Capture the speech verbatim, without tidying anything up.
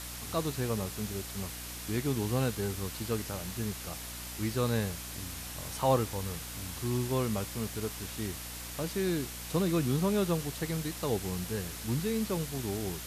아까도 제가 말씀드렸지만 외교 노선에 대해서 지적이 잘 안 되니까 의전에 음. 어, 사활을 거는 음. 그걸 말씀을 드렸듯이 사실 저는 이건 윤석열 정부 책임도 있다고 보는데 문재인 정부도